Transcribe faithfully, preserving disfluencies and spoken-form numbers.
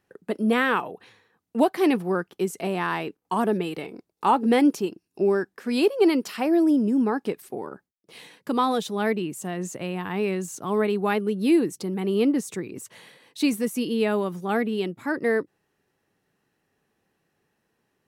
But now, what kind of work is A I automating, augmenting, or creating an entirely new market for? Kamala Shlardi says A I is already widely used in many industries. She's the C E O of Lardy and Partner.